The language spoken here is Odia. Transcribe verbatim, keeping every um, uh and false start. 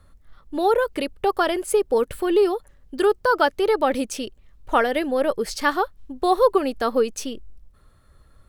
ମୋର କ୍ରିପ୍ଟୋକରେନ୍ସି ପୋର୍ଟଫୋଲିଓ ଦ୍ରୁତ ଗତିରେ ବଢ଼ିଛି, ଫଳରେ ମୋର ଉତ୍ସାହ ବହୁଗୁଣିତ ହୋଇଛି।